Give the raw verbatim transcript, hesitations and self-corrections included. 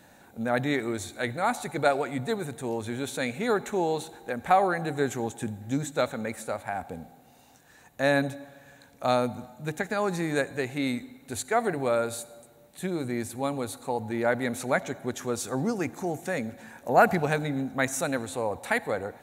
And the idea, it was agnostic about what you did with the tools. It was just saying, here are tools that empower individuals to do stuff and make stuff happen. And uh, the technology that, that he discovered was two of these. One was called the I B M Selectric, which was a really cool thing. A lot of people haven't even, my son never saw a typewriter.